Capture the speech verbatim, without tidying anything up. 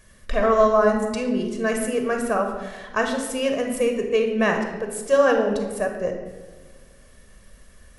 Parallel lines do meet, and I see it myself. I shall see it and say that they've met, but still I won't accept it.